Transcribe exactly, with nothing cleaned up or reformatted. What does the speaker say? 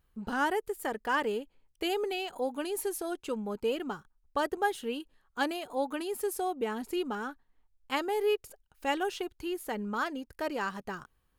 ભારત સરકારે તેમને ઓગણીસસો ચુમ્મોતેરમાં પદ્મશ્રી અને ઓગણીસસો બ્યાશીમાં એમેરિટસ ફેલોશિપથી સન્માનિત કર્યા હતા.